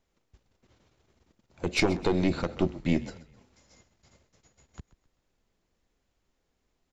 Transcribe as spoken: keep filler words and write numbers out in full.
О чем-то лихо тупит.